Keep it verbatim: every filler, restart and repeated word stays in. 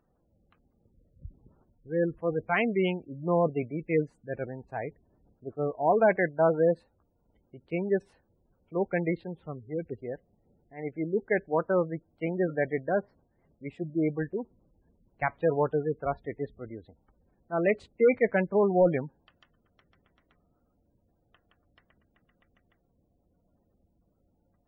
We will for the time being ignore the details that are inside, because all that it does is it changes flow conditions from here to here, and if you look at what are the changes that it does, we should be able to capture what is the thrust it is producing. Now, let us take a control volume